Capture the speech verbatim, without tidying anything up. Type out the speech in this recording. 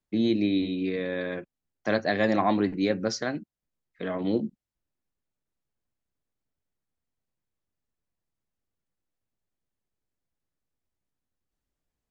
في لي ثلاث اغاني لعمرو دياب مثلا في العموم.